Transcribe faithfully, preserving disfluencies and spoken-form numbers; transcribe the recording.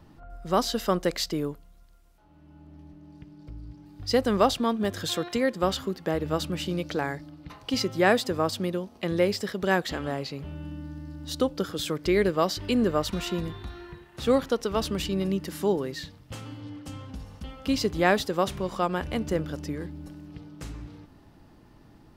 Wassen van textiel. Zet een wasmand met gesorteerd wasgoed bij de wasmachine klaar. Kies het juiste wasmiddel en lees de gebruiksaanwijzing. Stop de gesorteerde was in de wasmachine. Zorg dat de wasmachine niet te vol is. Kies het juiste wasprogramma en temperatuur.